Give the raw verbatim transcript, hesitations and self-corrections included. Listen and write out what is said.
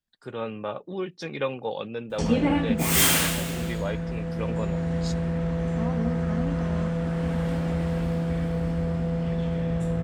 그런 막 우울증 이런 거 얻는다고 하는데 이해바랍니다. 우리 와이프는 그런 건 없지. 아 너무 다행이다.